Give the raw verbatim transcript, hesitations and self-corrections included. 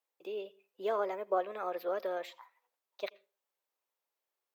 دی یه عالمه بالون آرزوها داشت که